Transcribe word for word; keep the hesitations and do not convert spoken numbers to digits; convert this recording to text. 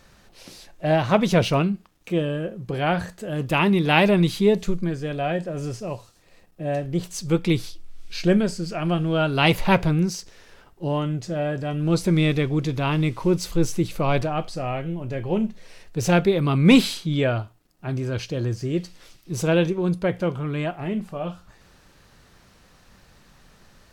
Äh, habe ich ja schon gebracht. Äh, Daniel leider nicht hier, tut mir sehr leid. Also es ist auch äh, nichts wirklich Schlimmes, es ist einfach nur Life happens. Und äh, dann musste mir der gute Daniel kurzfristig für heute absagen. Und der Grund, weshalb ihr immer mich hier an dieser Stelle seht, ist relativ unspektakulär einfach.